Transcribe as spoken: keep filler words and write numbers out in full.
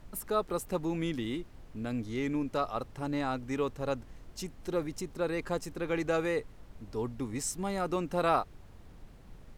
Alaska ಪ್ರಸ್ಥಭೂಮಿಲಿ ನಂಗ್ ಏನೂಂತ ಅರ್ಥನೇ ಆಗ್ದಿರೋ ಥರದ್ ಚಿತ್ರ ವಿಚಿತ್ರ ರೇಖಾಚಿತ್ರಗಳಿದಾವೆ, ದೊಡ್ಡ್ ವಿಸ್ಮಯ ಅದೊಂಥರ!